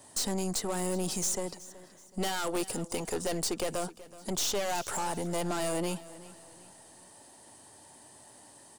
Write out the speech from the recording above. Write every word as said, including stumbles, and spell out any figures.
Turning to Ione, he said, "Now we can think of them together and share our pride in them, Ione."